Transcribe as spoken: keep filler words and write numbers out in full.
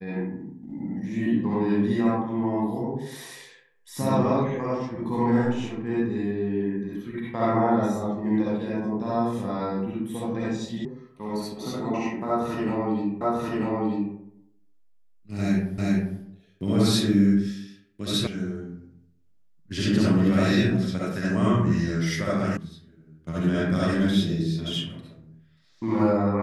vu dans les villes un peu moins grandes, ça va, tu vois, tu peux quand même choper des, des trucs pas mal à cinq minutes à pied à ton taf, à toutes sortes d'activités. Donc c'est pour ça que moi je suis pas très grande ville, pas très grande ville. Ouais, ouais. Bon, moi, c'est, moi, c'est, je- j'habite en banlieue parisienne, donc c'est pas très loin, mais euh, je suis pas à Paris. Parce que Paris même, Paris même, c'est c'est insupportable. Euh,